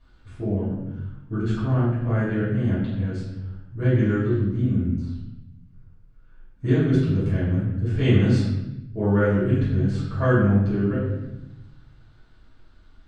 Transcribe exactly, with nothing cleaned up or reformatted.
form were described by their aunt as regular little demons. The youngest of the family, the famous, or rather infamous, Cardinal de Retz,